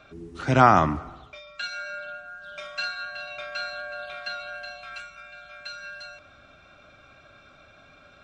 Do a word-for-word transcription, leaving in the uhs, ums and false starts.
Chrám.